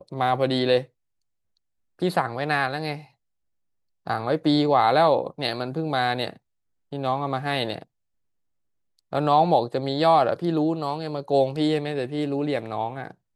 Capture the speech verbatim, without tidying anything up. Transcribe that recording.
มาพอดีเลยพี่สั่งไว้นานแล้วไงสั่งไว้ปีกว่าแล้วเนี่ยมันเพิ่งมาเนี่ยที่น้องเอามาให้เนี่ยแล้วน้องบอกจะมียอดอ่ะพี่รู้น้องยังมาโกงพี่ใช่ไหมแต่พี่รู้เหลี่ยมน้องอ่ะ